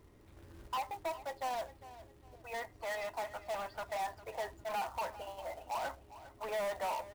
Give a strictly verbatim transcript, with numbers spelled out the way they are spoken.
I think that's such a weird stereotype of Taylor Swift fans because they're not fourteen anymore. We are adults.